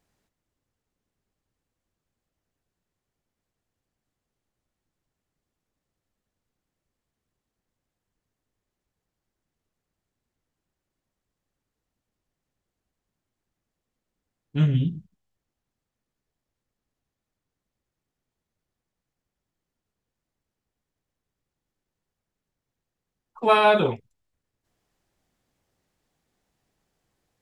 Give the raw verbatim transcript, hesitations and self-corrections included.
Uhum. Claro.